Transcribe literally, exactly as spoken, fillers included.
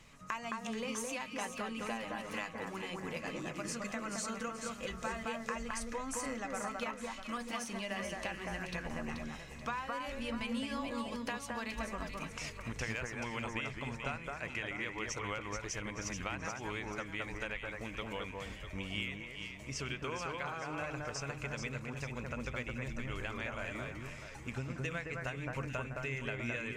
a la Iglesia Católica de nuestra comuna de Curacaví. Por eso que está con nosotros el padre Alex Ponce de la parroquia Nuestra Señora del Carmen de nuestra comuna. Padre, bienvenido, un gustazo por estar con nosotros. Muchas gracias, muy buenos días, ¿cómo están? Qué alegría poder saludarlos, especialmente a Silvana, poder también estar aquí junto con Miguel y sobre todo a cada una de las personas que también escuchan con tanto cariño este programa de radio y con un tema que es tan importante en la vida de